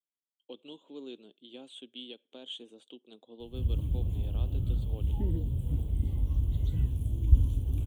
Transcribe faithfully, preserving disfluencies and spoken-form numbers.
Одну хвилину, і я собі, як перший заступник голови Верховної Ради, дозволю.